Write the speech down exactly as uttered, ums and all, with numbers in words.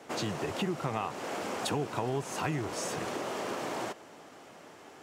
できるかが釣果を左右する。